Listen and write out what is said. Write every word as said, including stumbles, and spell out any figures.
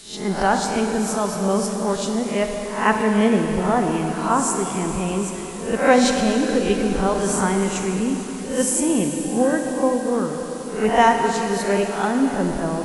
And Dutch think themselves most fortunate if, after many bloody and costly campaigns, the French king could be compelled to sign a treaty the same, word for word, with that which he was ready uncompelled